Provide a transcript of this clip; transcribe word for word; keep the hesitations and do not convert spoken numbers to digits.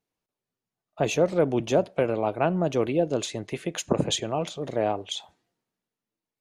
Això és rebutjat per la gran majoria dels científics professionals reals.